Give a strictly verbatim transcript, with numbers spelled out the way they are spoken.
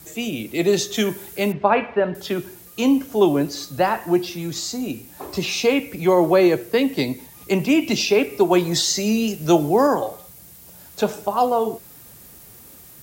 feed. It is to invite them to influence that which you see, to shape your way of thinking, indeed to shape the way you see the world, to follow